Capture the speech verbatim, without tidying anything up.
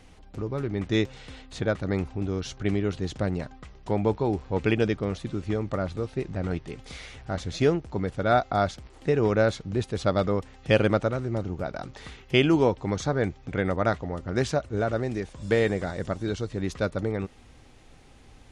Probablemente será tamén un dos primeiros de España. Convocou o Pleno de Constitución para as doce da noite. A sesión comezará ás cero horas deste sábado e rematará de madrugada. En Lugo, como saben, renovará como alcaldesa Lara Méndez. B N G e Partido Socialista tamén anunciaron